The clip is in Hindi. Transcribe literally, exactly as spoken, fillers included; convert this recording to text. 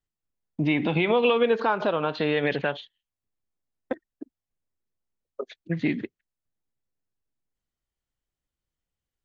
जी, तो हीमोग्लोबिन इसका आंसर होना चाहिए मेरे साथ। जी जी।